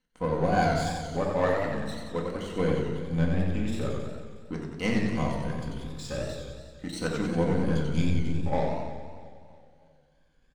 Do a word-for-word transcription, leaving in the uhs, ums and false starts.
For alas, what arguments, what persuasions can a man do so, with any confidence of success, to such a woman as me you are?